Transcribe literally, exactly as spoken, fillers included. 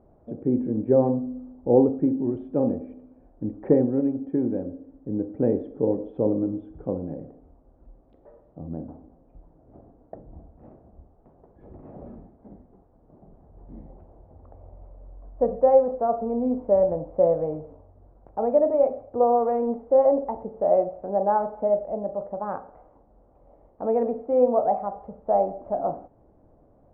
to Peter and John, all the people were astonished and came running to them in the place called Solomon's Colonnade. Amen. So today we're starting a new sermon series, and we're going to be exploring certain episodes from the narrative in the book of Acts, and we're going to be seeing what they have to say to us.